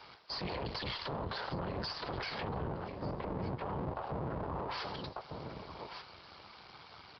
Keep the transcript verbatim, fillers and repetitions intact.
Sie hält sich dort meist und still in die Baumkrone auf.